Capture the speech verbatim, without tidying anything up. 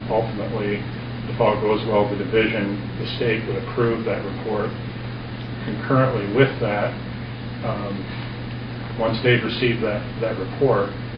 Ultimately, if all goes well, the division, the state would approve that report. Concurrently with that, um, once they've received that, that report,